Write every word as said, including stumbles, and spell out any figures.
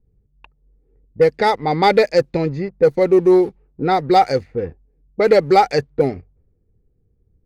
Ɖeka mama ɖe etɔ̃ dzi teƒeɖoɖo na blaeve kpe ɖe blaetɔ̃